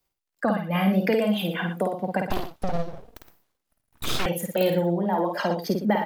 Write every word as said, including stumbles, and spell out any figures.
ก่อนหน้านี้ก็ยังเห็นทำตัวปกติใครจะไปรู้ล่ะว่าเขาคิดแบบ